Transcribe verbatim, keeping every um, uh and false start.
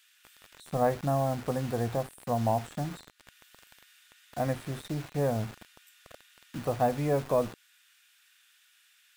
So right now I'm pulling the data from options, and if you see here, the I V are called